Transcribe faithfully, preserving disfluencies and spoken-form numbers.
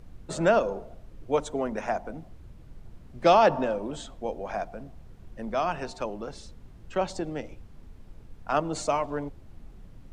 know what's going to happen. God knows what will happen. And God has told us, trust in me. I'm the sovereign